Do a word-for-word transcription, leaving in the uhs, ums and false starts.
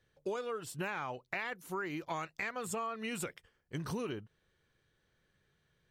Oilers Now, ad-free on Amazon Music, included.